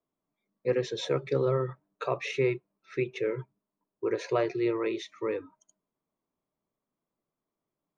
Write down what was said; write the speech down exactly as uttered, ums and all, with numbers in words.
It is a circular, cup-shaped feature with a slightly raised rim.